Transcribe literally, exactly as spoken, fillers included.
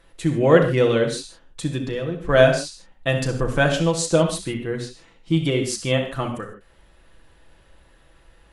To ward healers, to the daily press, and to professional stump speakers, he gave scant comfort.